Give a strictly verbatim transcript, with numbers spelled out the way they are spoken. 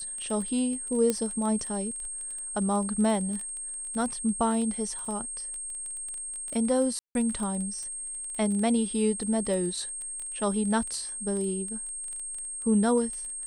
Next shall he who is of my type among men not bind his heart. In those springtimes and many-hued meadows shall he not believe, who knoweth